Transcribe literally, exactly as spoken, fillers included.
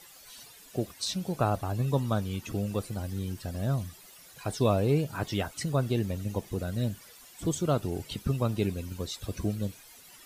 꼭 친구가 많은 것만이 좋은 것은 아니잖아요. 다수와의 아주 얕은 관계를 맺는 것보다는 소수라도 깊은 관계를 맺는 것이 더 좋은 면,